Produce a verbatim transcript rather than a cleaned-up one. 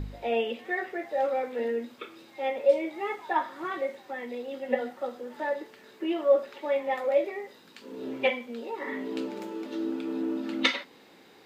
a surface of our moon, and it is not the hottest planet, even though it's close to the sun. We will explain that later. And yeah.